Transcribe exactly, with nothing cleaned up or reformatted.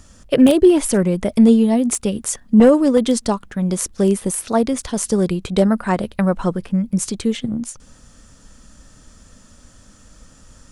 It may be asserted that in the United States, no religious doctrine displays the slightest hostility to democratic and republican institutions.